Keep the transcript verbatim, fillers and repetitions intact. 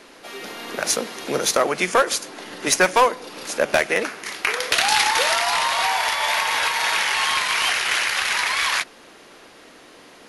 Vanessa, I'm going to start with you first. Please step forward. Step back, Danny.